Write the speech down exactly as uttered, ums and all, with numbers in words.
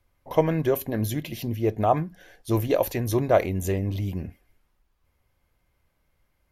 Vorkommen dürften im südlichen Vietnam sowie auf den Sunda-Inseln liegen.